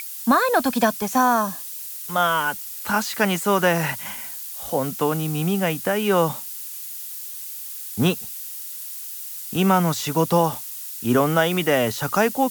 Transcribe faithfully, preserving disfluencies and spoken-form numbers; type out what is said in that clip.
前の時だってさ。まあ確かにそうで、本当に耳が痛いよ。に、今の仕事、いろんな意味で社会貢